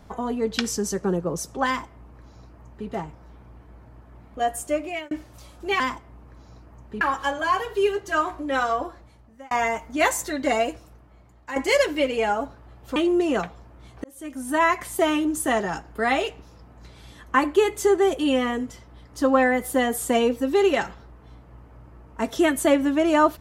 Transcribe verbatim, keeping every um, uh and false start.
All your juices are going to go splat. Be back. Let's dig in. Now, now, a lot of you don't know that yesterday I did a video for a meal. This exact same setup, right? I get to the end to where it says save the video. I can't save the video